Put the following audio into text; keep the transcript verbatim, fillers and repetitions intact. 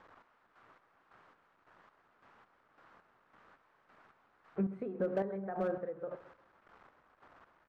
Sí, total, estamos entre todos.